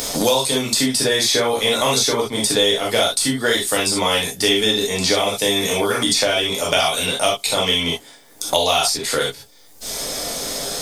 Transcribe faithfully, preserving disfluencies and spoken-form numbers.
Welcome to today's show, and on the show with me today, I've got two great friends of mine, David and Jonathan, and we're going to be chatting about an upcoming Alaska trip.